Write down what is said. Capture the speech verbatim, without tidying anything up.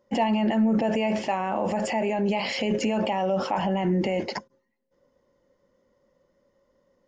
Angen ymwybyddiaeth dda o faterion iechyd diogelwch a hylendid.